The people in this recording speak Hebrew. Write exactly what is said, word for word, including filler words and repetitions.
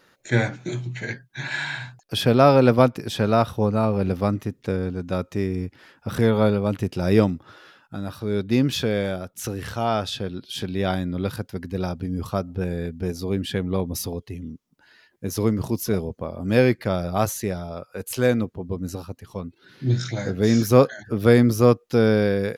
כן, אוקיי. השאלה הרלוונטית, השאלה האחרונה הרלוונטית, לדעתי, הכי רלוונטית להיום. אנחנו יודעים שהצריכה של, של יין הולכת וגדלה, במיוחד באזורים שהם לא מסורתיים, אזורים מחוץ לאירופה, אמריקה, אסיה, אצלנו פה במזרח התיכון. בכלל. ועם זאת, ועם זאת,